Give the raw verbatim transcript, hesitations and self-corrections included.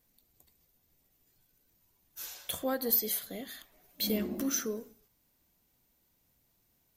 Trois de ses frères, Pierre Bouchot.